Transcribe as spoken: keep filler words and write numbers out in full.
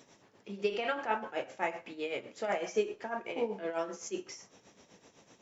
they cannot come at five P M so I said come at around six